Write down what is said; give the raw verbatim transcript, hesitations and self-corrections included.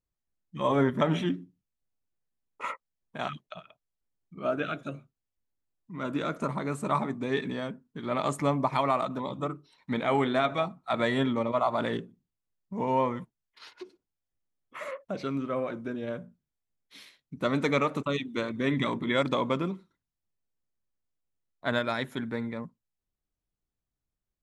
هو ما بيفهمش يعني. ما دي اكتر ما دي اكتر حاجه الصراحه بتضايقني، يعني اللي انا اصلا بحاول على قد ما اقدر من اول لعبه ابين له انا بلعب على ايه. هو عشان نروق الدنيا يعني. انت انت جربت طيب بينج او بلياردو او بدل؟ انا لعيب في البنج أنا.